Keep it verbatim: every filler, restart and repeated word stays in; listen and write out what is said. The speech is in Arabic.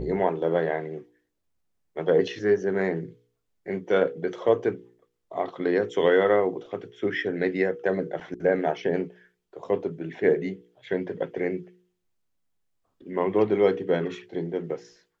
ايه معلبة يعني؟ ما بقتش زي زمان. انت بتخاطب عقليات صغيرة، وبتخاطب سوشيال ميديا بتعمل افلام عشان تخاطب الفئة دي عشان تبقى ترند. الموضوع دلوقتي بقى مش ترندات بس.